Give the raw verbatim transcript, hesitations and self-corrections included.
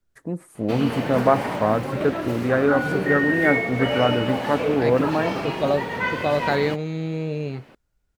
Fica um forno, fica abafado, fica tudo. E aí a pessoa fica agoniada com o ventilador vinte e quatro Aí tu, horas, mas tu, colo, tu colocaria um.